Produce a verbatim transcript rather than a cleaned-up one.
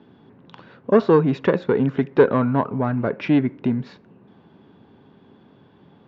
Also, his strikes were inflicted on not one but three victims.